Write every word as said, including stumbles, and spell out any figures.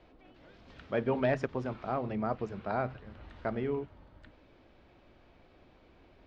Vai ver o Messi aposentar, o Neymar aposentar, tá ligado? Ficar meio.